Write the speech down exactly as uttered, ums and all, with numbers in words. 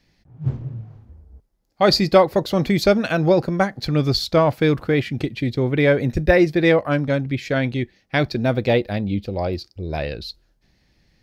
Hi, this is Dark Fox one two seven and welcome back to another Starfield Creation Kit tutorial video. In today's video, I'm going to be showing you how to navigate and utilize layers.